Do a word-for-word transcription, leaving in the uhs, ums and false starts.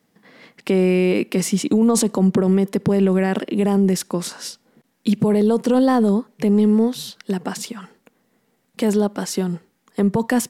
que, que si uno se compromete puede lograr grandes cosas. Y por el otro lado tenemos la pasión. ¿Qué es la pasión? En pocas